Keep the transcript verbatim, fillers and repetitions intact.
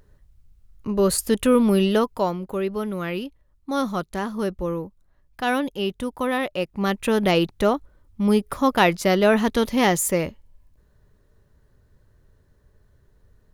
বস্তুটোৰ মূল্য কম কৰিব নোৱাৰি মই হতাশ হৈ পৰোঁ কাৰণ এইটো কৰাৰ একমাত্ৰ দায়িত্ব মুখ্য কাৰ্য্যালয়ৰ হাততহে আছে।